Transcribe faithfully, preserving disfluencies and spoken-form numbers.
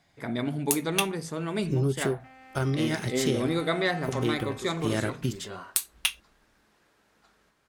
Cambiamos un poquito el nombre, son lo mismo. O sea, eh, eh, lo único que cambia es la forma de cocción.